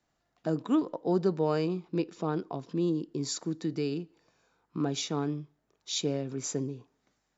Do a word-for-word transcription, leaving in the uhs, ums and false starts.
a group of older boys made fun of me in school today my son shared recently